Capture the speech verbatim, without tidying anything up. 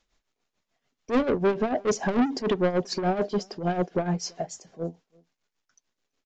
Deer River is home to the world's largest wild rice festival.